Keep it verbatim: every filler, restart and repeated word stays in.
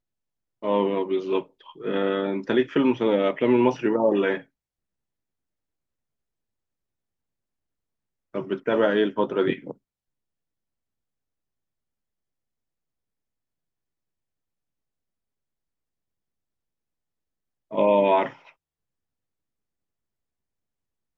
اه بالظبط. آه، انت ليك في المس- الافلام المصري بقى ولا ايه؟ طب بتتابع ايه الفترة دي؟ اه عارف.